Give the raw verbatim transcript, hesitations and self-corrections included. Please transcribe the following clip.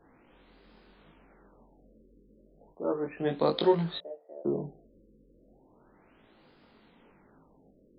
Сказочный патруль.